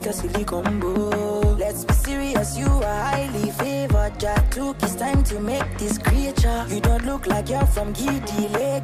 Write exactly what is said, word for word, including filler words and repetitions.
a silly combo. Let's be serious, you are highly favored. Jack took his time to make this creature. You don't look like you're from Giddy Lake.